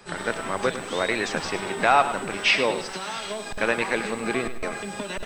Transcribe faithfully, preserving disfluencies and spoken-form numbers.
Когда-то мы об этом говорили совсем недавно, причем, когда Михаэль фон Грюнинген